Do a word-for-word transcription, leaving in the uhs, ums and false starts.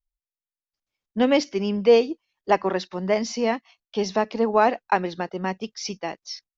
Només tenim d'ell la correspondència que es va creuar amb els matemàtics citats.